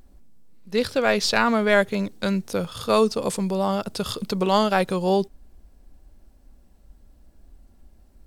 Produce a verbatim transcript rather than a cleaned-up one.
Dichten wij samenwerking een te grote of een belang- te, te belangrijke rol?